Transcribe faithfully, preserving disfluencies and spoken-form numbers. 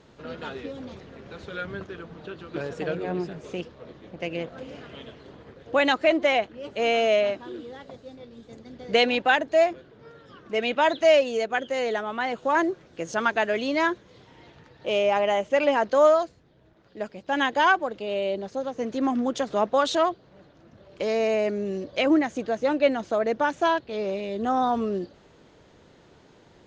No hay nadie. Está solamente los muchachos que decir algo. Sí. Bueno, gente, eh, de mi parte, de mi parte y de parte de la mamá de Juan, que se llama Carolina, eh, agradecerles a todos los que están acá porque nosotros sentimos mucho su apoyo. Eh, es una situación que nos sobrepasa, que no...